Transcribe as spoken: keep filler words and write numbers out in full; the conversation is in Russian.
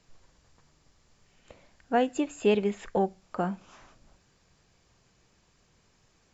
войти в сервис окко